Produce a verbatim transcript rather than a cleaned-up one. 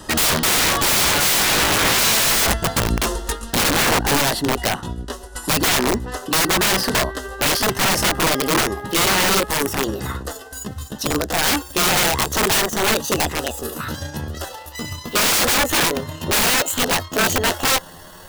안녕하십니까. 여기는 미국의 수도 워싱턴에서 보여드리는 비오아이 방송입니다. 지금부터 비오아이 아침 방송을 시작하겠습니다. 비오아이 방송은 매일 새벽 두 시부터